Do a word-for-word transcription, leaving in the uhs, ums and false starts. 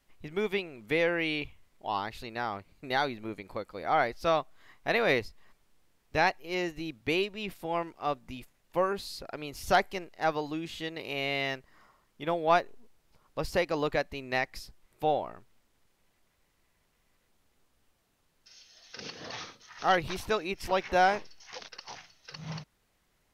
He's moving very... Well, actually now. Now he's moving quickly. Alright, so... Anyways. That is the baby form of the first... I mean, second evolution. And... You know what? Let's take a look at the next form. Alright, he still eats like that.